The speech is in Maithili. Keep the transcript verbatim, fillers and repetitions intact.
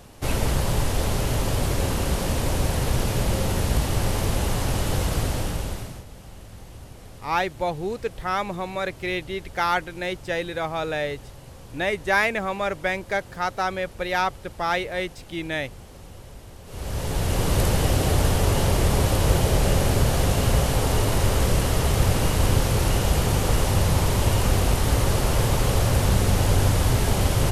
आइ बहुत ठाम हमर क्रेडिट कार्ड नहि चलि रहल अछि। नहि जानि हमर बैंकक खातामे पर्याप्त पाइ अछि कि नहि।